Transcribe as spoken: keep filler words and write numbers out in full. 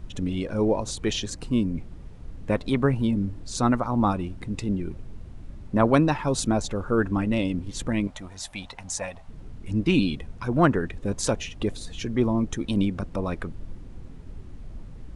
to me, O auspicious king, that Ibrahim, son of al-Mahdi, continued. Now when the housemaster heard my name, he sprang to his feet and said, Indeed, I wondered that such gifts should belong to any but the like of